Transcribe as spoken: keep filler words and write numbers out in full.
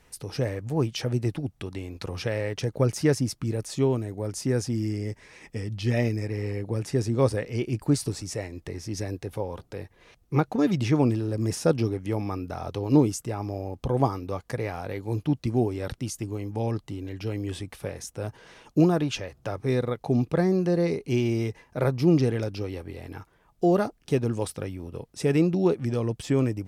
Cioè voi ci avete tutto dentro, c'è, c'è qualsiasi ispirazione, qualsiasi eh, genere, qualsiasi cosa, e, e questo si sente, si sente forte. Ma come vi dicevo nel messaggio che vi ho mandato, noi stiamo provando a creare con tutti voi artisti coinvolti nel Joy Music Fest una ricetta per comprendere e raggiungere la gioia piena. Ora chiedo il vostro aiuto. Siete in due, vi do l'opzione di